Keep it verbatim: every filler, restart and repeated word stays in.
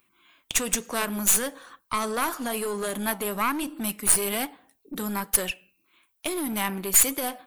Çocuklarımızı Allah'la yollarına devam etmek üzere donatır. En önemlisi de